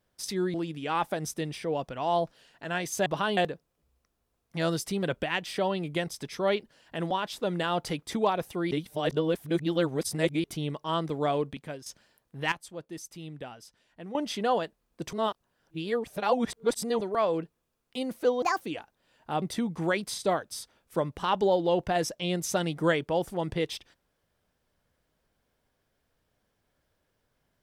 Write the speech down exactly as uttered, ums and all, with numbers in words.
Seriously, the offense didn't show up at all. And I said behind, you know, this team had a bad showing against Detroit, and watch them now take two out of three. They fly the nuclear Ritzneg team on the road, because that's what this team does. And wouldn't you know it, the year on the road in Philadelphia. Um, two great starts from Pablo Lopez and Sonny Gray. Both of them pitched